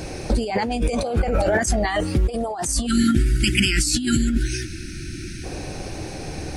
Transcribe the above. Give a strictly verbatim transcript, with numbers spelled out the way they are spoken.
cotidianamente en todo el territorio nacional de innovación, de creación,